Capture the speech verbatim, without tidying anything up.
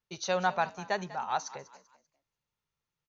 Sì, c'è una partita di basket.